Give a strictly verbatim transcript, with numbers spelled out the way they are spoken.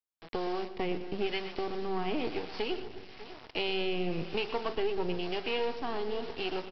todo está, gira en torno a ellos, ¿sí? Eh, como te digo, mi niño tiene dos años y los